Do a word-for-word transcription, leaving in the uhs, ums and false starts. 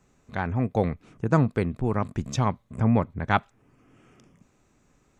การฮ่องกงจะต้องเป็นผู้รับผิดชอบทั้งหมดนะครับ